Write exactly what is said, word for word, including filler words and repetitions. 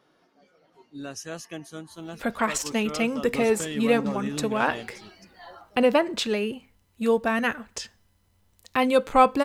procrastinating because you don't want to work, and eventually you'll burn out. And your problem